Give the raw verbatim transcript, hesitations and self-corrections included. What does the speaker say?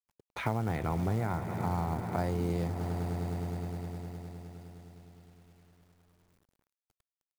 ถ้าวันไหนเราไม่อยากอ่าไป